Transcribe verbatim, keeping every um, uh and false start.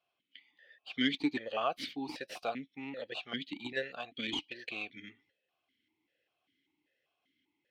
Ich möchte dem Ratsvorsitz danken, aber ich möchte Ihnen ein Beispiel geben.